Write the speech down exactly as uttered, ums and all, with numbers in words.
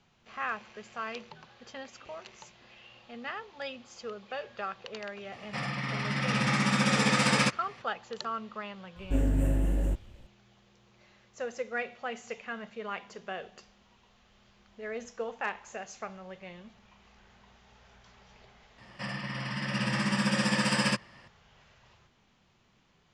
path beside the tennis courts, and that leads to a boat dock area in the lagoon. The complex is on Grand Lagoon, so it's a great place to come if you like to boat. There is Gulf access from the lagoon.